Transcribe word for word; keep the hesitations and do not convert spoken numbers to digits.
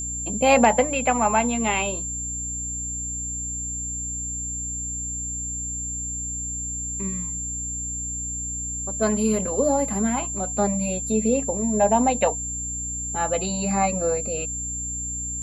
Thế bà tính đi trong vòng bao nhiêu ngày? Ừ. Một tuần thì đủ thôi, thoải mái. Một tuần thì chi phí cũng đâu đó mấy chục, mà bà đi hai người thì